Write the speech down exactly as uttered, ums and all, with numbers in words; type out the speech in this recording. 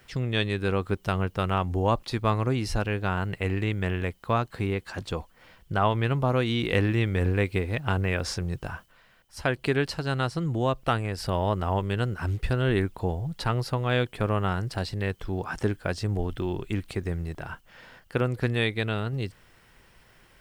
흉년이 들어 그 땅을 떠나 모압 지방으로 이사를 간 엘리멜렉과 그의 가족. 나오미는 바로 이 엘리멜렉의 아내였습니다. 살 길을 찾아 나선 모압 땅에서 나오미는 남편을 잃고 장성하여 결혼한 자신의 두 아들까지 모두 잃게 됩니다. 그런 그녀에게는